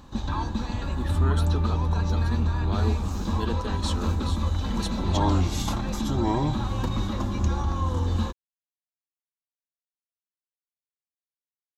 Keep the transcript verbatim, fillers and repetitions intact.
He first took up conducting while in military service as policeman.